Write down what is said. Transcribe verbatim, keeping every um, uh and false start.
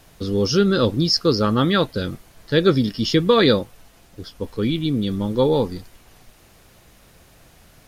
Rozłożymy ognisko za namiotem. Tego wilki się boją — uspokoili mnie Mongołowie.